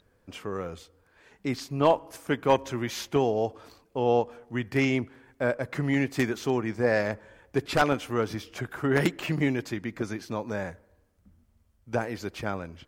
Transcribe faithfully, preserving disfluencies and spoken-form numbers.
for us. It's not for God to restore or redeem a, a community that's already there. The challenge for us is to create community because it's not there. That is the challenge.